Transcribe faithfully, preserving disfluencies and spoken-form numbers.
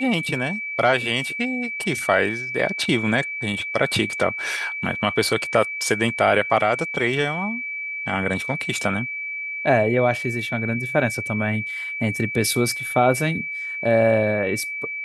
gente, né? Pra gente que, que faz, é ativo, né? Que a gente pratica e tal. Mas pra uma pessoa que tá sedentária, parada, três já é uma, é uma grande conquista, né? É, e eu acho que existe uma grande diferença também entre pessoas que fazem é,